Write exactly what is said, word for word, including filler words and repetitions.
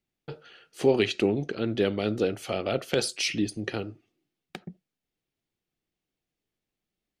Vorrichtung, an der man sein Fahrrad festschließen kann.